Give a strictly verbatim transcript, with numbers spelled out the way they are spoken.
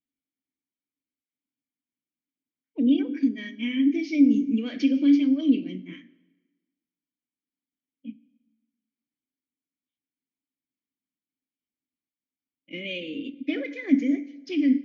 也有可能啊，但是你你往这个方向问一问呐。嗯。哎，对，我这样觉得这个